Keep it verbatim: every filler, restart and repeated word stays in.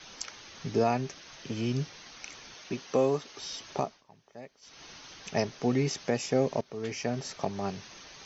Blunt Inn, People's Park Complex and Police Special Operations Command.